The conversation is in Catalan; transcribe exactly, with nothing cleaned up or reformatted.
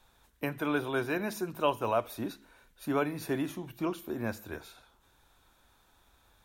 Entre les lesenes centrals de l'absis s'hi van inserir subtils finestres.